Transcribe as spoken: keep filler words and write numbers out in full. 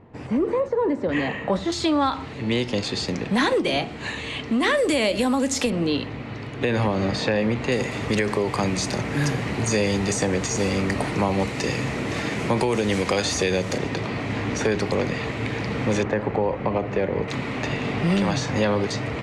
全然違うんですよね。ご出身は？三重県出身で。なんでなんで山口県に？レノファの試合見て魅力を感じたって、うん、全員で攻めて全員守って、まあ、ゴールに向かう姿勢だったりとか、そういうところでもう絶対ここ上がってやろうと思って来ましたね、うん、山口に。